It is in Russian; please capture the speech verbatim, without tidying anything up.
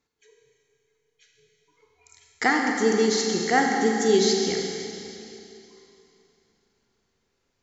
как делишки как детишки